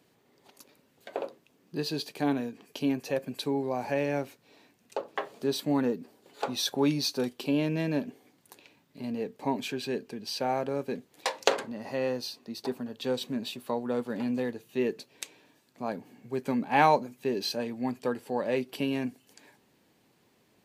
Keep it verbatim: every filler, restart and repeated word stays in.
This is the kind of can tapping tool I have. This one, it you squeeze the can in it and it punctures it through the side of it, and it has these different adjustments you fold over in there to fit, like with them out, it fits a one thirty-four A can.